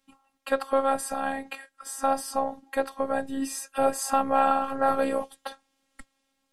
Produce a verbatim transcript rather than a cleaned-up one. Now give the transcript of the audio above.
quatre-vingt-cinq, cinq cent quatre-vingt-dix à Saint-Mard-la-Réorthe